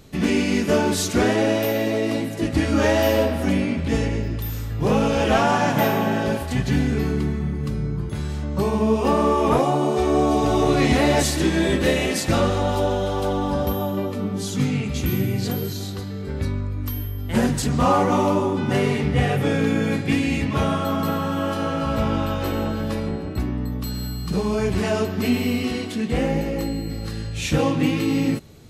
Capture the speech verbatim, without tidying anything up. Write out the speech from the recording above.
Be the strength to do every day what I have to do. Oh, oh, oh, yesterday's gone, sweet Jesus, and tomorrow may never be mine. Lord, help me today, show me